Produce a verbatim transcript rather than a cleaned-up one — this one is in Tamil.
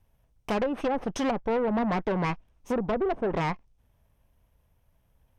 கடைசியா சுற்றுலா போவோமா மாட்டோமா? ஒரு பதில சொல்ற.